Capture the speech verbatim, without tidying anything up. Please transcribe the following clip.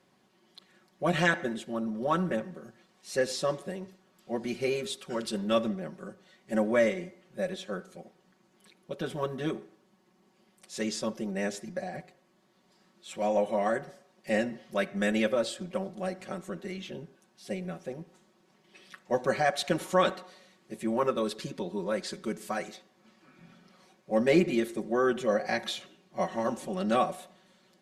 What happens when one member says something or behaves towards another member in a way that is hurtful? What does one do? Say something nasty back? Swallow hard? And, like many of us who don't like confrontation, say nothing? Or perhaps confront if you're one of those people who likes a good fight. Or maybe if the words or acts are harmful enough,